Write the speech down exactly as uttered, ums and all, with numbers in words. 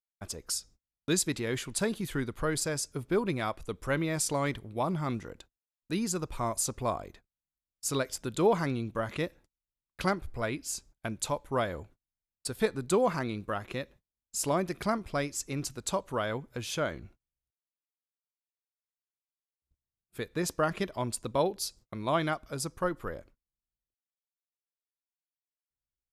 Mathematics. This video shall take you through the process of building up the Premiere Slide one hundred. These are the parts supplied. Select the door hanging bracket, clamp plates and top rail. To fit the door hanging bracket, slide the clamp plates into the top rail as shown. Fit this bracket onto the bolts and line up as appropriate.